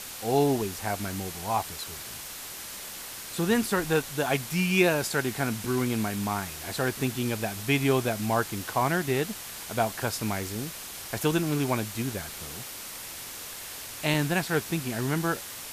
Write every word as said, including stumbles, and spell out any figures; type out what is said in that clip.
always have my mobile office with me. So then start, the, the idea started kind of brewing in my mind. I started thinking of that video that Mark and Connor did about customizing. I still didn't really want to do that though. And then I started thinking, I remember